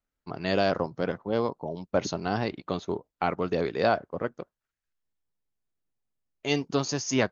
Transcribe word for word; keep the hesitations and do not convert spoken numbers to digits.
manera de romper el juego con un personaje y con su árbol de habilidades, ¿correcto? Entonces, si ac-